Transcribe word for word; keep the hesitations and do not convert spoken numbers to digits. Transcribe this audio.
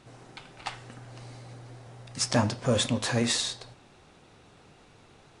It's down to personal taste.